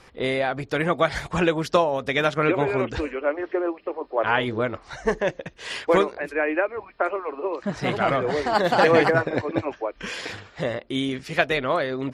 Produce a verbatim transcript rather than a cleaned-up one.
Eh, a Victorino, ¿cuál, ¿cuál le gustó o te quedas con el Yo conjunto? Yo los tuyos, a mí el que me gustó fue cuatro. Ay, bueno. Bueno, fue... en realidad me gustaron los dos. Sí, claro. Pero bueno, tengo que quedarme con uno cuatro. Y fíjate, ¿no? Un,